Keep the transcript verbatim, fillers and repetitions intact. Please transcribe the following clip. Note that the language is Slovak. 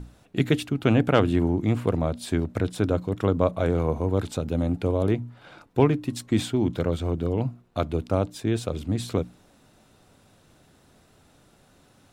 I keď túto nepravdivú informáciu predseda Kotleba a jeho hovorca dementovali, politický súd rozhodol a dotácie sa v zmysle